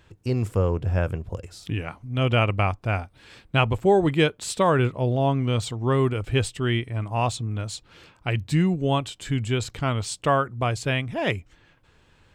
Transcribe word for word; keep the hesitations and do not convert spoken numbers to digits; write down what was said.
info to have in place. Yeah, no doubt about that. Now, before we get started along this road of history and awesomeness, I do want to just kind of start by saying, hey,